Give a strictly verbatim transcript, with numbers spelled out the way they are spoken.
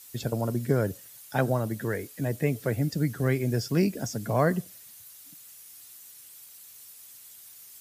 I don't want to be good. I want to be great. And I think for him to be great in this league as a guard,